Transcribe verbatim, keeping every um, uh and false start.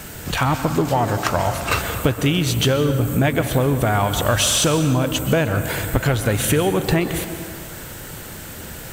top of the water trough, but these Job Megaflow valves are so much better because they fill the tank